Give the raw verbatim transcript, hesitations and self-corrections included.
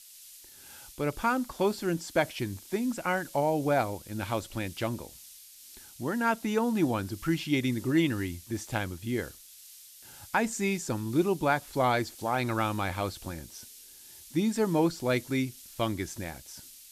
But upon closer inspection, things aren't all well in the houseplant jungle. We're not the only ones appreciating the greenery this time of year. I see some little black flies flying around my houseplants. These are most likely fungus gnats.